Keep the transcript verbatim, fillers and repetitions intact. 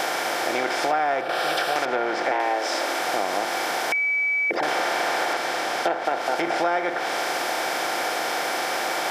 And he would flag each one of those as... Oh. He'd flag a...